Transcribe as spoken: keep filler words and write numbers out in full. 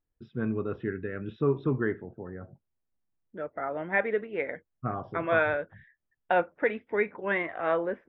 to spend with us here today. I'm just so so grateful for you. No problem. I'm happy to be here. Awesome. I'm a a pretty frequent uh, listener